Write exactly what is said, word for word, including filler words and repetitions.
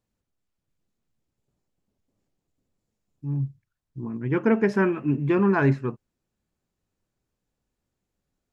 Mm, Bueno, yo creo que esa no- yo no la disfruto.